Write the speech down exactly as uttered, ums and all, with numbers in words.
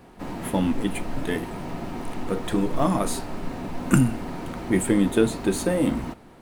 from each day. But to us, we think it's just the same.